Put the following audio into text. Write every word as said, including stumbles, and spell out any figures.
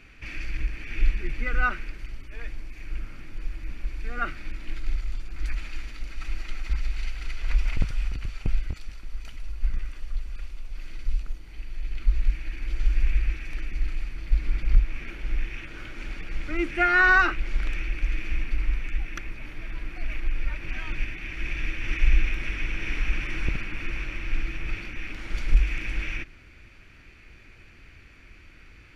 Izquierda. Izquierda. ¡Pista!